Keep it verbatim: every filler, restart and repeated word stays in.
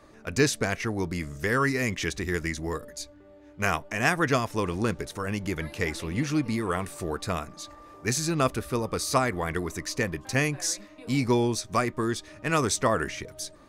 A dispatcher will be very anxious to hear these words. Now, an average offload of limpets for any given case will usually be around four tons. This is enough to fill up a Sidewinder with extended tanks, Eagles, Vipers, and other starter ships.